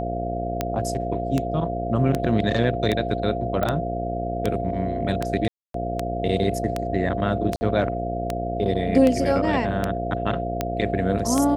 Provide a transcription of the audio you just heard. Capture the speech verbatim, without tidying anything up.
Hace poquito, no me lo terminé de ver todavía la tercera temporada, pero mm, me la estoy viendo. Es el que se llama Dulce Hogar. Que Dulce primero Hogar. era, ajá, que primero es Oh,